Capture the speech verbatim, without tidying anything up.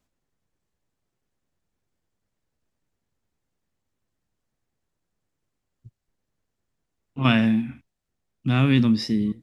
Ouais, bah oui, non, mais c'est.